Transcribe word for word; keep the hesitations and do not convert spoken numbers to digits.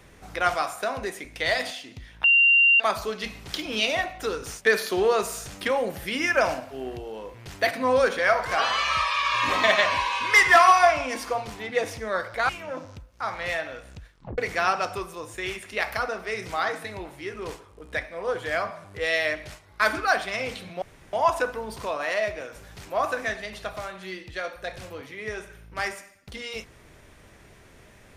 gravação desse cast, passou de quinhentas pessoas que ouviram o Tecnologel, cara. É, milhões, como diria o senhor Caio, a menos. Obrigado a todos vocês que a cada vez mais têm ouvido o Tecnologel. É, ajuda a gente, mostra para uns colegas, mostra que a gente está falando de, de tecnologias, mas que